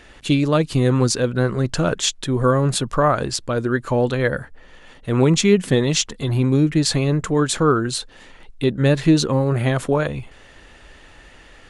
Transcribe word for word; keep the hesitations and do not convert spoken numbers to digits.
He, like him, was evidently touched, to her own surprise, by the recalled air, and when she had finished, and he moved his hand towards hers, it met his own halfway.